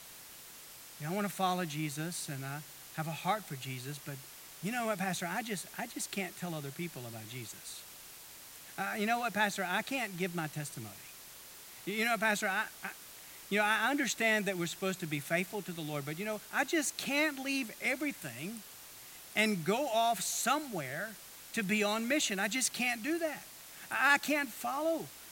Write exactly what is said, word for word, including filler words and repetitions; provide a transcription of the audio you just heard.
You know, I want to follow Jesus and I have a heart for Jesus, but you know what, Pastor, I just I just can't tell other people about Jesus. Uh, you know what, Pastor, I can't give my testimony. You know what, Pastor, I, I you know I understand that we're supposed to be faithful to the Lord, but you know, I just can't leave everything and go off somewhere to be on mission. I just can't do that. I can't follow